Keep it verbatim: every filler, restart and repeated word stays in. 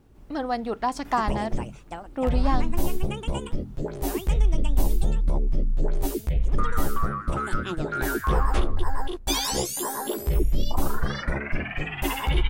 เหมือนวันหยุดราชการนะรู้หรือยัง